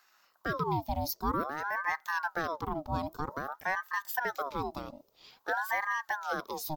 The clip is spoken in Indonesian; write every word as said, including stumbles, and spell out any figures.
Pandemi virus corona membuat kehidupan perempuan korban green flag semakin rentan. Melalui pegiat isu